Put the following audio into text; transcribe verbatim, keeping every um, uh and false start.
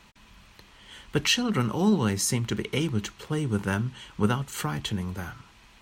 But children always seem to be able to play with them without frightening them.